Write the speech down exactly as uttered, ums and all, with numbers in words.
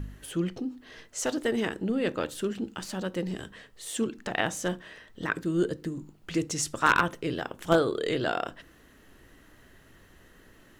sulten. Så er der den her, nu er jeg godt sulten, og så er der den her sult, der er så langt ude, at du bliver desperat, eller vred, eller